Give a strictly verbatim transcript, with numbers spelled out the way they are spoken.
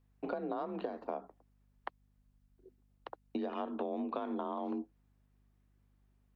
का नाम क्या था यार? डोम का नाम